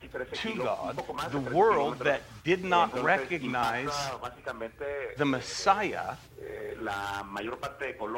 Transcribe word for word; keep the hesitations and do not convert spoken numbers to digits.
to God, the world that did not recognize the Messiah